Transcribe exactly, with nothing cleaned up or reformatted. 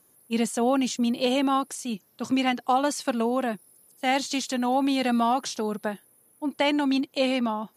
Ihr Sohn war mein Ehemann, doch wir haben alles verloren. Zuerst ist Naomi ihr Mann gestorben und dann noch mein Ehemann.